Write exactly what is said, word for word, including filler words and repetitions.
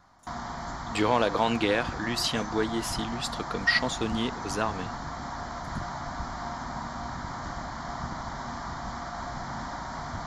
Durant la Grande Guerre, Lucien Boyer s'illustre comme chansonnier aux armées.